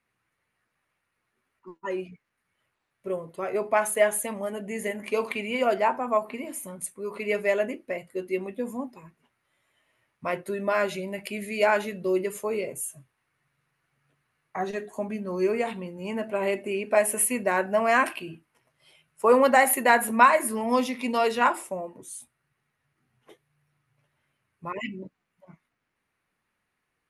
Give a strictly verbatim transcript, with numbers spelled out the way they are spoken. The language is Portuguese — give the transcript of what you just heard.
Aí, pronto, aí eu passei a semana dizendo que eu queria olhar para a Valquíria Santos, porque eu queria ver ela de perto, que eu tinha muita vontade. Mas tu imagina que viagem doida foi essa. A gente combinou, eu e as meninas, para a gente ir para essa cidade, não é aqui. Foi uma das cidades mais longe que nós já fomos. Mas